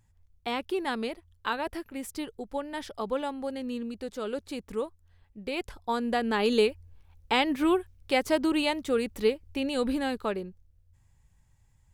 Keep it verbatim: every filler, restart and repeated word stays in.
একই নামের আগাথা ক্রিস্টির উপন্যাস অবলম্বনে নির্মিত চলচ্চিত্র ডেথ অন দ্য নাইলে অ্যান্ড্রুর ক্যাচাদুরিয়ান চরিত্রে তিনি অভিনয় করেন।